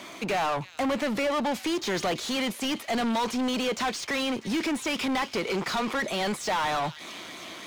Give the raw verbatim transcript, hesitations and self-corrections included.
Go. And with available features like heated seats and a multimedia touchscreen, you can stay connected in comfort and style.